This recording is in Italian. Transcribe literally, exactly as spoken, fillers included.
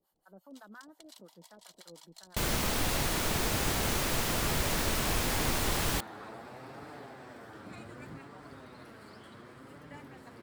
La sonda madre progettata per orbitare